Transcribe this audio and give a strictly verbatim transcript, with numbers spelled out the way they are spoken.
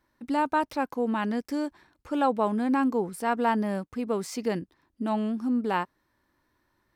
बिब्ला बाथ्राखौ मानोथो फोलावबावनो नांगौ जाब्लानो फैबावसिगोन नं होमब्ला.